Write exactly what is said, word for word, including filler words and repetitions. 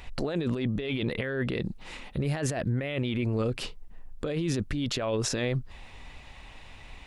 splendidly big and arrogant, and he has that man-eating look, but he's a peach all the same.